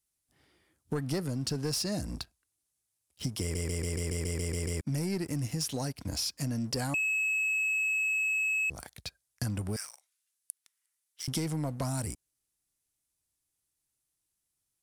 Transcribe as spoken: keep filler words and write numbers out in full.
were given to this end. He gave, made in his likeness and endowed intellect and will. He gave him a body